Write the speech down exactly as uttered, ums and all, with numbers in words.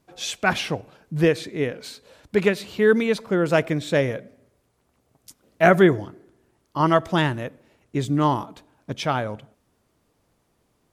special this is. Because hear me as clear as I can say it. Everyone on our planet is not a child